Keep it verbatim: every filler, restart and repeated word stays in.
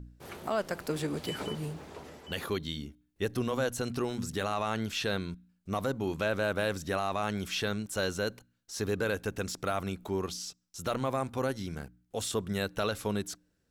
Ale tak to v životě chodí. Nechodí. Je tu nové centrum vzdělávání všem. Na webu w w w tečka vzdělávání všem tečka c z si vyberete ten správný kurz. Zdarma vám poradíme. Osobně, telefonicky.